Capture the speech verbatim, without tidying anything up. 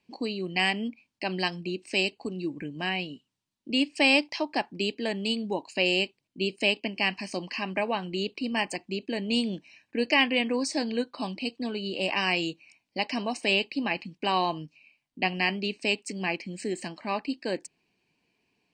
คุยอยู่นั้นกำลัง Deep Fake คุณอยู่หรือไม่ Deep Fake เท่ากับ Deep Learning บวก Fake Deep Fake เป็นการผสมคำระหว่าง Deep ที่มาจาก Deep Learning หรือการเรียนรู้เชิงลึกของเทคโนโลยี เอ ไอ และคำว่า Fake ที่หมายถึงปลอมดังนั้น Deep Fake จึงหมายถึงสื่อสังเคราะห์ที่เกิด